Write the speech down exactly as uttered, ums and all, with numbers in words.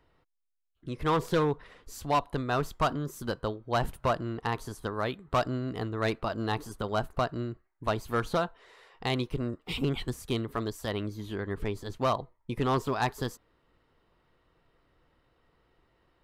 You can also swap the mouse buttons so that the left button acts as the right button and the right button acts as the left button, vice versa. And you can change the skin from the settings user interface as well. You can also access